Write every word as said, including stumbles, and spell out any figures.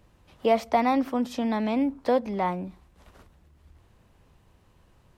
i estan en funcionament tot l'any.